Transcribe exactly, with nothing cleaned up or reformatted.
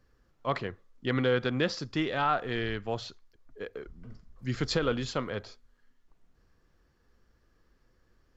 Okay, jamen øh, den næste, det er øh, vores... Øh, vi fortæller ligesom, at...